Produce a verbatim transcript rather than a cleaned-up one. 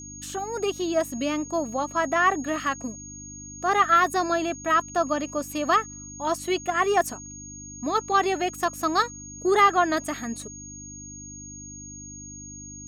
वर्षौँदेखि यस ब्याङ्कको वफादार ग्राहक हुँ, तर आज मैले प्राप्त गरेको सेवा अस्वीकार्य छ। म पर्यवेक्षकसँग कुरा गर्न चाहन्छु!